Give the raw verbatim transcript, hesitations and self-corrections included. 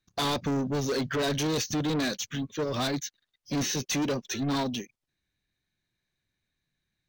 Apu was a graduate student at Springfield Heights Institute of Technology.